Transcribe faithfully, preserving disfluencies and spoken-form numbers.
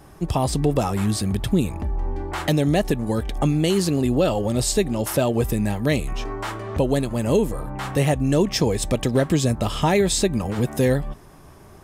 and possible values in between. And their method worked amazingly well when a signal fell within that range. But when it went over, they had no choice but to represent the higher signal with their